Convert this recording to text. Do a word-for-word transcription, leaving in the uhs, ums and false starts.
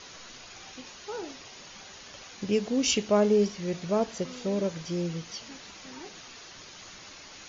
бегущий по лезвию двадцать сорок девять